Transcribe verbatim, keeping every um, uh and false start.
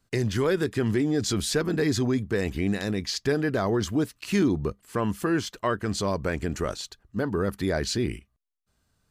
Enjoy the convenience of seven days a week banking and extended hours with Cube from First Arkansas Bank and Trust. Member F D I C.